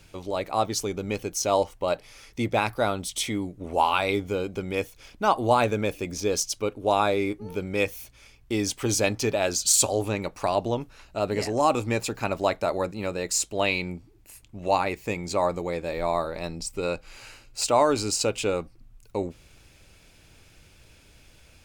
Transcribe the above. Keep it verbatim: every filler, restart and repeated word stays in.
of like obviously the myth itself, but the background to why the, the myth, not why the myth exists, but why the myth is presented as solving a problem. Uh, because yeah. a lot of myths are kind of like that, where, you know, they explain why things are the way they are. And the stars is such a, a